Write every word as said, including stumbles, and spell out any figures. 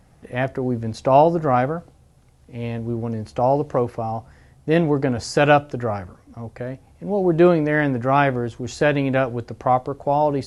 After we've installed the driver and we want to install the profile, then we're going to set up the driver. Okay? And what we're doing there in the driver is we're setting it up with the proper quality